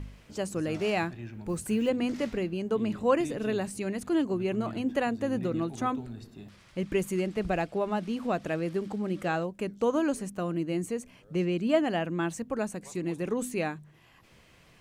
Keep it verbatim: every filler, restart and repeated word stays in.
Rechazó la idea, posiblemente previendo mejores relaciones con el gobierno entrante de Donald Trump. El presidente Barack Obama dijo a través de un comunicado que todos los estadounidenses deberían alarmarse por las acciones de Rusia.